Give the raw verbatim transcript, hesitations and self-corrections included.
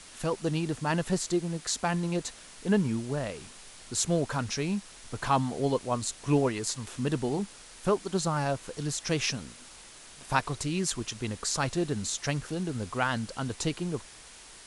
felt the need of manifesting and expanding it in a new way. The small country, become all at once glorious and formidable, felt the desire for illustration. The faculties which had been excited and strengthened in the grand undertaking of